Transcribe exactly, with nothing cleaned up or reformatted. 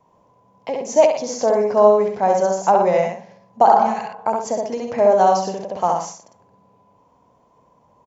Exact historical reprisals are rare, but they are unsettling parallels with the past.